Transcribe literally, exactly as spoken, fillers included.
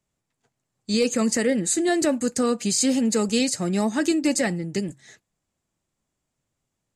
이에 경찰은 수년 전부터 B씨 행적이 전혀 확인되지 않는 등